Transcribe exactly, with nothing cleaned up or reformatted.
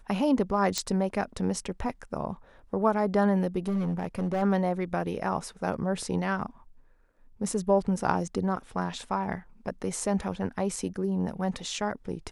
I hain't obliged to make up to Mister Peck, though, for what I done in the beginning by condemnin' everybody else without mercy now." Missus Bolton's eyes did not flash fire, but they sent out an icy gleam that went as sharply to